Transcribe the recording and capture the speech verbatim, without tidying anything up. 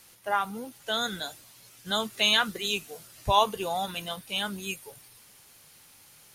Tramontana não tem abrigo, pobre homem não tem amigo.